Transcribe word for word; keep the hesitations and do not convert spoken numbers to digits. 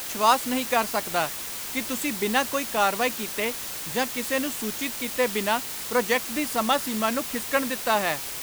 ਵਿਸ਼ਵਾਸ ਨਹੀਂ ਕਰ ਸਕਦਾ ਕਿ ਤੁਸੀਂ ਬਿਨਾਂ ਕੋਈ ਕਾਰਵਾਈ ਕੀਤੇ ਜਾਂ ਕਿਸੇ ਨੂੰ ਸੂਚਿਤ ਕੀਤੇ ਬਿਨਾਂ ਪ੍ਰੋਜੈਕਟ ਦੀ ਸਮਾਂ ਸੀਮਾ ਨੂੰ ਖਿਸਕਣ ਦਿੱਤਾ ਹੈ।